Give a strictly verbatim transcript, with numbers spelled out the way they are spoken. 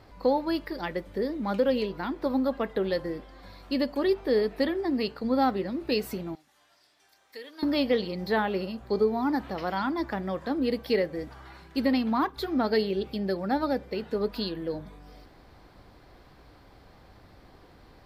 கோவைக்கு அடுத்து மதுரையில்தான் துவங்கப்பட்டுள்ளது. இது குறித்து திருநங்கை குமுதாவிடம் பேசினோம். திருநங்கைகள் என்றாலே பொதுவான தவறான கண்ணோட்டம் இருக்கிறது. இதனை மாற்றும் வகையில் இந்த உணவகத்தை துவக்கியுள்ளோம்.